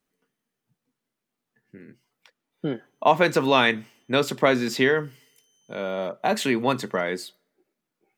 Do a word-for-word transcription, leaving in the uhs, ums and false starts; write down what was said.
Hmm. Hmm. Offensive line. No surprises here. Uh, actually, one surprise.